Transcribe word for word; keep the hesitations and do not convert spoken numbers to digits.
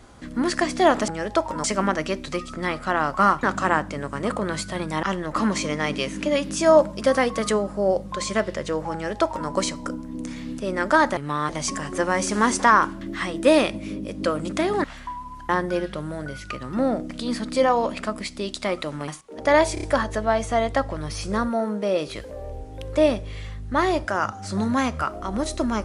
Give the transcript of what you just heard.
もしかしたら私によると、この私がまだゲットできてないカラーが、なカラーっていうのがね、この下になるあるのかもしれないですけど、一応いただいた情報と調べた情報によると、このごしょくっていうのが今確か発売しました。はい。で、えっと似たような並んでいると思うんですけども、先にそちらを比較していきたいと思います。新しく発売されたこのシナモンベージュで、前かその前か、あもうちょっと前